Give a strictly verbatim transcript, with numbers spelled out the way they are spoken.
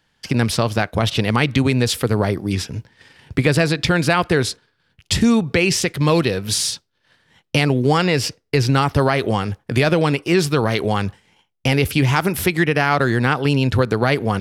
asking themselves that question. Am I doing this for the right reason? Because as it turns out, there's two basic motives, and one is is not the right one. The other one is the right one. And if you haven't figured it out or you're not leaning toward the right one,